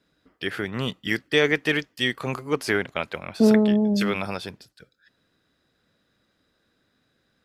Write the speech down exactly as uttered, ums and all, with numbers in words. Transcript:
っていう風に言ってあげてるっていう感覚が強いのかなって思いました、さっき。自分の話にとっては。